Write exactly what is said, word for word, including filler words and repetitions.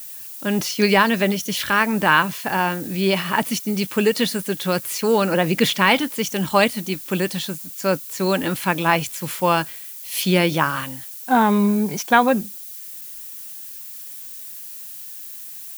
Und Juliane, wenn ich dich fragen darf, äh, wie hat sich denn die politische Situation oder wie gestaltet sich denn heute die politische Situation im Vergleich zu vor vier Jahren? Ähm, ich glaube,